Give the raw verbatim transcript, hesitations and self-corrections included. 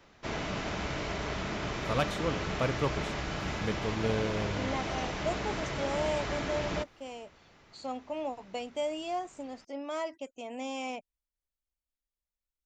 Θα αλλάξει όλο, θα πάρει πρόκληση. Με τον... La carpeta que estuve viendo uno que son como veinte días, si no estoy mal, que tiene